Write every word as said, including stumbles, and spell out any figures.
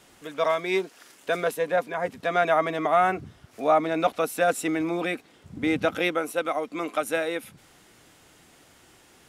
بالبراميل تم استهداف ناحية التمانعة من معان ومن النقطة السادسة من مورك بتقريبا سبع أو ثمان قذائف.